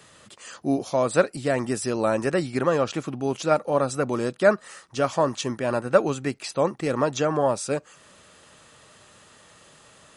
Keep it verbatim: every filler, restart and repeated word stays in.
U hozir Yangi Zelandiyada yigirma yoshli futbolchilar orasida bo'layotgan jahon chempionatida O'zbekiston terma jamoasi